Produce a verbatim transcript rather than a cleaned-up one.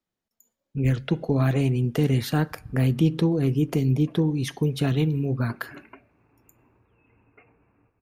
Gertukoaren interesak gainditu egiten ditu hizkuntzaren mugak.